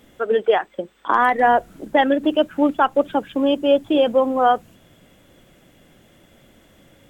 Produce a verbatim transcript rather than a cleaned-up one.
Probability আছে। আর family থেকে full support সবসময় পেয়েছি এবং